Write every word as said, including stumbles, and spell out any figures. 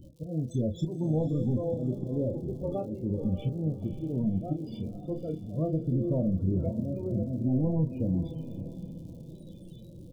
Помните, особым образом стали проявлять в отношении цитированной пищи два документарных режима с молчанием.